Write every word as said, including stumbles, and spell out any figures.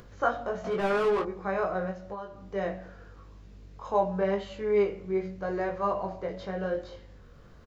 Such a scenario would require a response that commensurate with the level of that challenge.